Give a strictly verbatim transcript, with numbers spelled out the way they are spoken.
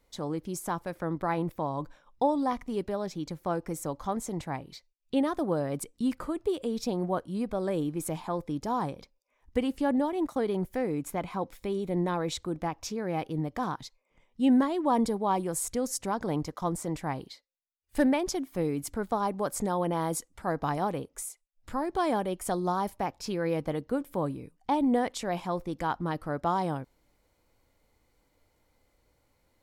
if you suffer from brain fog or lack the ability to focus or concentrate. In other words, you could be eating what you believe is a healthy diet, but if you're not including foods that help feed and nourish good bacteria in the gut, you may wonder why you're still struggling to concentrate. Fermented foods provide what's known as probiotics. Probiotics are live bacteria that are good for you and nurture a healthy gut microbiome.